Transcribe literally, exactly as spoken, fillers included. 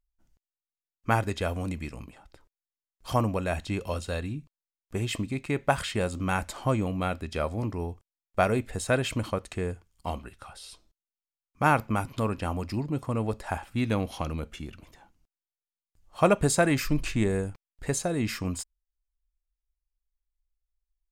مرد جوانی بیرون میاد. خانم با لهجه آذری بهش میگه که بخشی از متن‌های اون مرد جوان رو برای پسرش میخواد که آمریکاست. مرد متنا رو جمع جور میکنه و تحویل اون خانم پیر میده. حالا پسر ایشون کیه؟ پسر ایشون